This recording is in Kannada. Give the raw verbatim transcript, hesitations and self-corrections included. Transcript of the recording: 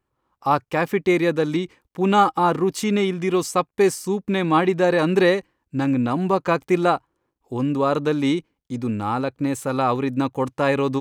ಆ ಕೆಫೆಟೇರಿಯಾದಲ್ಲಿ ಪುನಾ ಆ ರುಚಿನೇ ಇಲ್ದಿರೋ ಸಪ್ಪೆ ಸೂಪ್ನೇ ಮಾಡಿದಾರೆ ಅಂದ್ರೆ ನಂಗ್ ನಂಬಕ್ಕಾಗ್ತಿಲ್ಲ. ಒಂದ್ವಾರದಲ್ಲಿ ಇದು ನಾಲಕ್ನೇ ಸಲ ಅವ್ರಿದ್ನ ಕೊಡ್ತಾ ಇರೋದು.